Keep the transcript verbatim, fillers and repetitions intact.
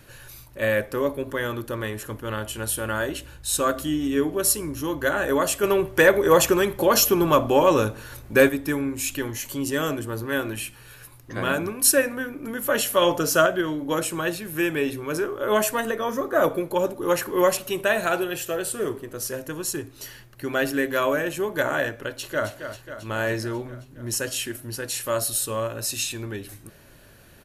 Estou é, acompanhando também os campeonatos nacionais, só que eu, assim, jogar, eu acho que eu não pego, eu acho que eu não encosto numa bola, deve ter uns, que, uns quinze anos, mais ou menos, Caramba. Mas não sei, não me, não me faz falta, sabe? Eu gosto mais de ver mesmo, mas eu, eu acho mais legal jogar, eu concordo, eu acho, eu acho que quem tá errado na história sou eu, quem tá certo é você, porque o mais legal é jogar, é praticar, mas eu me satisfaço, me satisfaço só assistindo mesmo.